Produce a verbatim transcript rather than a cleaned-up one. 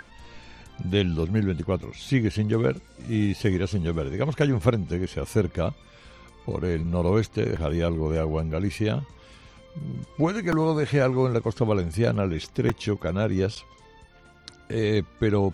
del dos mil veinticuatro. Sigue sin llover y seguirá sin llover. Digamos que hay un frente que se acerca por el noroeste, dejaría algo de agua en Galicia. Puede que luego deje algo en la costa valenciana, el Estrecho, Canarias, eh, pero